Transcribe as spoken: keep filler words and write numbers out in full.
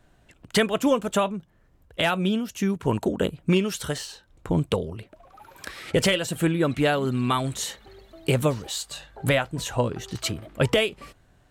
Temperaturen på toppen er minus tyve på en god dag, minus tres på en dårlig. Jeg taler selvfølgelig om bjerget Mount Everest, verdens højeste tinde. Og i dag